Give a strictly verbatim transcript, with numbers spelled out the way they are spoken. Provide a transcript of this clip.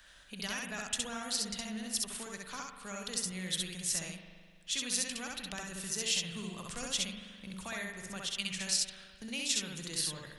He died about two hours and ten minutes before the cock crowed, as near as we can say. She was interrupted by the physician who, approaching, inquired with much interest the nature of the disorder.